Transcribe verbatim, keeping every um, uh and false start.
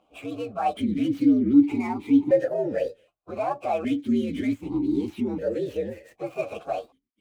treated by conventional root canal treatment only, without directly addressing the issue of the lesions specifically.